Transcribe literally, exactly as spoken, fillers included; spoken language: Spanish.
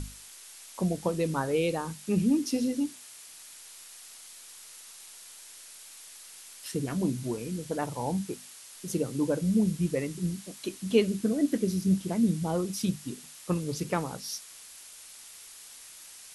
como de madera. Uh-huh, sí, sí, sí. Sería muy bueno, se la rompe. Sería un lugar muy diferente, que, que definitivamente que se sintiera animado el sitio, con música más